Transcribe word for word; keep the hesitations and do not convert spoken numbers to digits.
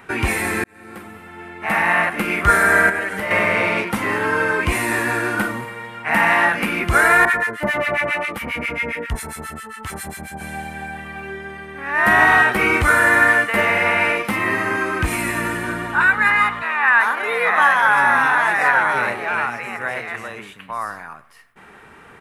you. Happy birthday to you. Happy birthday. Happy birthday to you. All right now. Arriba. Yeah. Yeah. Yeah. Congratulations. Far out.